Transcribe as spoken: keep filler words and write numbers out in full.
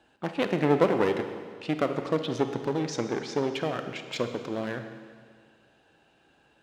I can't think of a better way to keep out of the clutches of the police and their silly charge, chuckled the lawyer.